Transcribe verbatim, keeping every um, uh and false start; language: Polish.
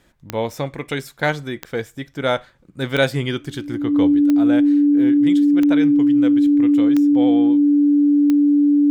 bo są pro-choice w każdej kwestii, która najwyraźniej nie dotyczy tylko kobiet, ale y, większość libertarian powinna być pro-choice, bo